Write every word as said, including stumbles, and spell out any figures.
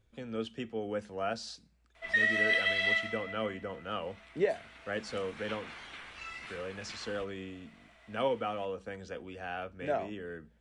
And those people with less, maybe they're, I mean, what you don't know, you don't know. Yeah. Right? So they don't really necessarily know about all the things that we have, maybe, no. or